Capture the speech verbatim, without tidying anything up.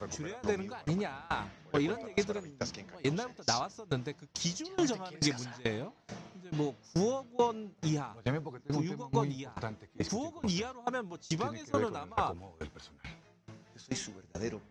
줄여야 되는 거 아니냐 뭐 이런 얘기들은 뭐 옛날부터 나왔었는데 그 기준을 정하는 게 문제예요. 이제 뭐 구억 원 이하, 육억 원 이하, 구억 원 이하로 하면 뭐 지방에서는 아마